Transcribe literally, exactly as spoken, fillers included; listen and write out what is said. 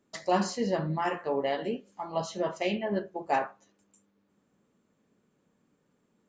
Les classes amb Marc Aureli amb la seva feina d'advocat.